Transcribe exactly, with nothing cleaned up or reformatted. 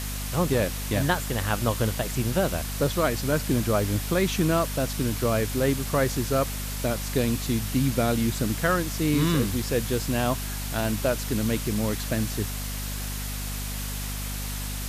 Oh, yeah, yeah. And that's going to have knock-on effects even further. That's right. So that's going to drive inflation up. That's going to drive labor prices up. That's going to devalue some currencies, mm. as we said just now, and that's going to make it more expensive